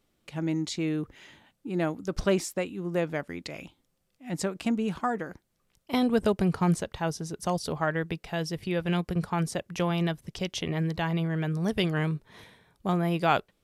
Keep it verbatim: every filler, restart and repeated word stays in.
come into, you know, the place that you live every day. And so it can be harder. And with open concept houses, it's also harder because if you have an open concept join of the kitchen and the dining room and the living room, well, now you got